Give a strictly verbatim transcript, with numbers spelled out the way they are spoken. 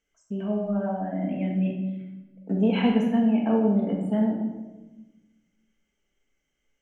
اللي هو يعني دي حاجة سامية قوي ان الانسان.